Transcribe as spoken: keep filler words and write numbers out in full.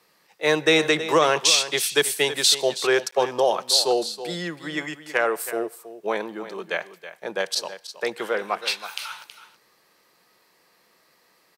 and then they branch if the thing is complete or not. So be really careful when you do that. And that's all. Thank you very much.